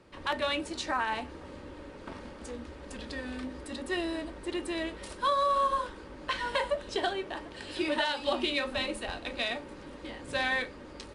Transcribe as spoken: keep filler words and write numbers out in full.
I'm going to try. Oh, jelly bath without blocking your face out. Okay. Yeah. So